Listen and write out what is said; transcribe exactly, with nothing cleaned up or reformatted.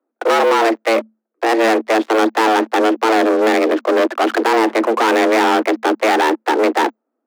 normaalisti presidentti, jos sanoisi tällä, että se olisi paljon merkitys kuin nyt, koska tällä hetkellä kukaan ei vielä oikeastaan tiedä, että mitä